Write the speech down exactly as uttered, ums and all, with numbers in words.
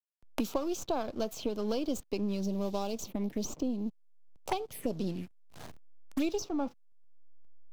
Before we start, let's hear the latest big news in robotics from Christine. Thanks, Sabine. Readers from our